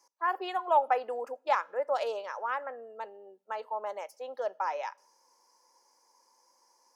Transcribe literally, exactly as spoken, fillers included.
ถ้าพี่ต้องลงไปดูทุกอย่างด้วยตัวเองอะว่านมันมัน micro managing เกินไปอะ